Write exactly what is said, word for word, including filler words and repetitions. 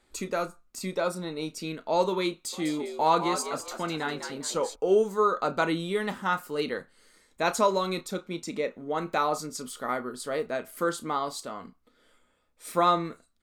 two thousand eighteen all the way to, to August, August of twenty nineteen. So over about a year and a half later, that's how long it took me to get one thousand subscribers, right? That first milestone. From